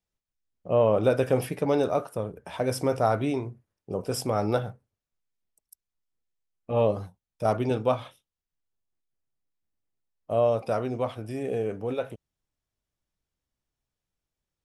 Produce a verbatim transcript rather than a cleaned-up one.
اه لا، ده كان في كمان الاكتر حاجة اسمها تعابين، لو تسمع عنها. اه تعابين البحر. اه تعابين البحر دي، آه، بقول لك.